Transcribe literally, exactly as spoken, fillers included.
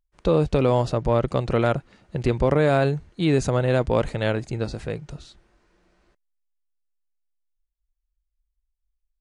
Todo esto lo vamos a poder controlar en tiempo real y de esa manera poder generar distintos efectos.